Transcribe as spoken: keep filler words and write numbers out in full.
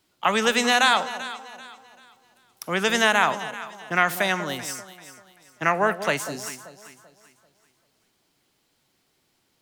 Are we living that out? Are we living that out in our families, in our workplaces?